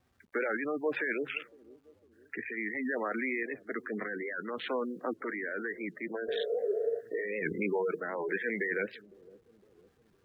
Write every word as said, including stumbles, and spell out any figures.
Pero hay unos voceros que se dicen llamar líderes, pero que en realidad no son autoridades legítimas eh, ni gobernadores en veras,